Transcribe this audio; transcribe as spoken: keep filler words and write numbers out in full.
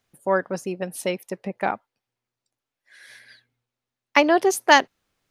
before it was even safe to pick up. I noticed that